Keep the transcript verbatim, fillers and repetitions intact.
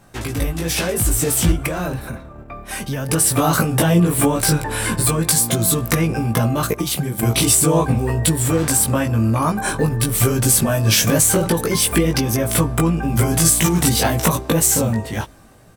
Wir nennen dir Scheiß, ist jetzt legal. Ja, das waren deine Worte. Solltest du so denken, dann mache ich mir wirklich Sorgen. Und du würdest meine Mom und du würdest meine Schwester, doch ich wär dir sehr verbunden, würdest du dich einfach bessern, ja.